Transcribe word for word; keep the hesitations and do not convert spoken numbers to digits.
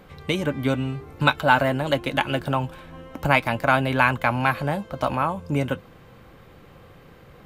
นี่รถยนต์มัคลาเรนนั่งได้เกิดดังในขนมภายในขังกรอยในลานกำมานะประตอเมาเมียนรถ